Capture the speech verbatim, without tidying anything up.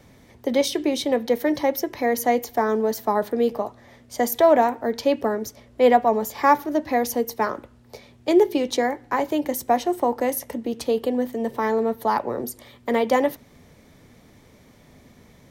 The distribution of different types of parasites found was far from equal. Cestoda, or tapeworms, made up almost half of the parasites found. In the future, I think a special focus could be taken within the phylum of flatworms and identify